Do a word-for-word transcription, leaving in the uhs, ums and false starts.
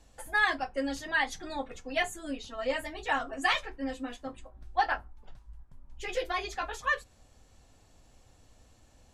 Знаю, как ты нажимаешь кнопочку, я слышала, я замечала. Знаешь, как ты нажимаешь кнопочку? Вот так. Чуть-чуть водичка пошла.